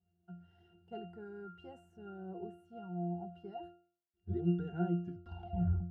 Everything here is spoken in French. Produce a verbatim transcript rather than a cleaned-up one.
Quelques pièces aussi en, en pierre. Léon Perrin était